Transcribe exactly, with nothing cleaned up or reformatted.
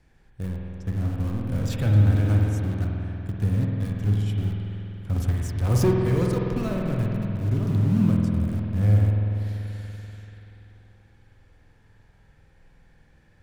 네, 제가 한번 시간을 마련하겠습니다. 그때 네, 들어주시면 감사하겠습니다. 어서 에어 서플라이만 해도 우리가 너무 많잖아요. 네.